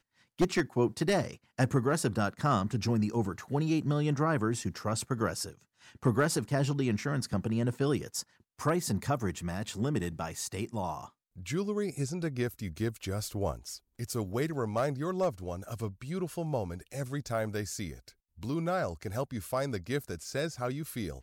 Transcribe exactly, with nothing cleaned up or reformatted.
Get your quote today at Progressive dot com to join the over twenty-eight million drivers who trust Progressive. Progressive Casualty Insurance Company and Affiliates. Price and coverage match limited by state law. Jewelry isn't a gift you give just once. It's a way to remind your loved one of a beautiful moment every time they see it. Blue Nile can help you find the gift that says how you feel